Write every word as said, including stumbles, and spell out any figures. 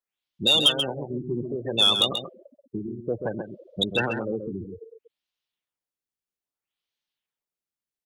ما معنى هذه ثلثي الأعضاء في الجسد؟ انتهى من